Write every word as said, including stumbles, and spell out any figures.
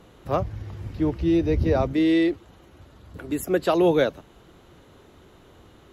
था, क्योंकि देखिए अभी बीच में चालू हो गया था,